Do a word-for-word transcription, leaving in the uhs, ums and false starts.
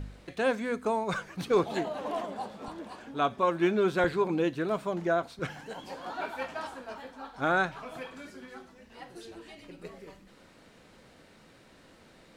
C'est un vieux con. La Paul de nos ajournés, c'est l'enfant de garce. Hein?